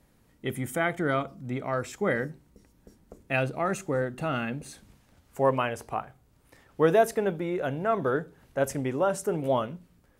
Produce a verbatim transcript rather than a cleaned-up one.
if you factor out the r squared as r squared times four minus pi, where that's going to be a number that's going to be less than one,